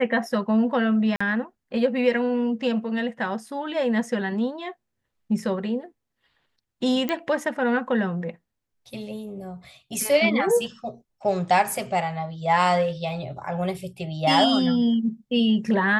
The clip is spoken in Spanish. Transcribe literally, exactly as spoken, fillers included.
se casó con un colombiano. Ellos vivieron un tiempo en el estado Zulia y nació la niña, mi sobrina. Y después se fueron a Colombia. Qué lindo. ¿Y suelen así Ujú. ju- juntarse para Navidades y año, alguna festividad o no? Sí, sí, claro.